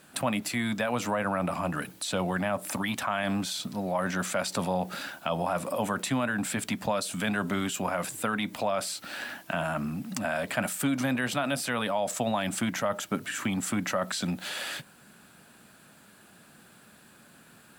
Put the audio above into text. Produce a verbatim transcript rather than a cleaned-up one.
twenty-two, that was right around one hundred. So we're now three times the larger festival. Uh, we'll have over two hundred fifty plus vendor booths. We'll have thirty plus um, uh, kind of food vendors, not necessarily all full-line food trucks, but between food trucks and